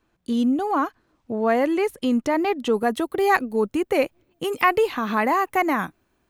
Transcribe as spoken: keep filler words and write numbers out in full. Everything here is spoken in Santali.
ᱤᱧ ᱱᱚᱶᱟ ᱳᱭᱟᱨᱞᱮᱥ ᱤᱱᱴᱟᱨᱱᱮᱴ ᱡᱳᱜᱟᱡᱳᱜ ᱨᱮᱭᱟᱜ ᱜᱚᱛᱤᱛᱮ ᱤᱧ ᱟᱹᱰᱤ ᱦᱟᱦᱟᱲᱟ ᱟᱠᱟᱱᱟ ᱾